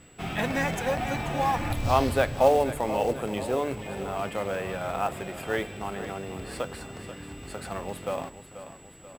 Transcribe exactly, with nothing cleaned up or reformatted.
And that's it for Kwok. I'm Zach Pole, I'm from Auckland, New Zealand, and uh, I drive a uh, R thirty-three nineteen ninety-six, six hundred horsepower.